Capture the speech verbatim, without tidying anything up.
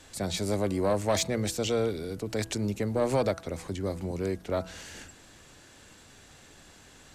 Ściana się zawaliła. Właśnie myślę, że tutaj czynnikiem była woda, która wchodziła w mury, która